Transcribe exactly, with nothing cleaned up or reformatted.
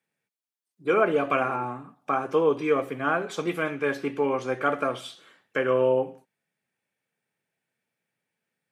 Yo lo haría para, para todo, tío. Al final son diferentes tipos de cartas, pero